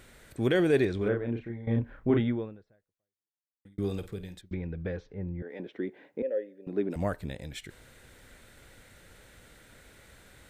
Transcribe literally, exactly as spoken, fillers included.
whatever that is, whatever industry you're in, what are you willing to sacrifice? Are you willing to put into being the best in your industry? And are you even leaving a mark in that industry?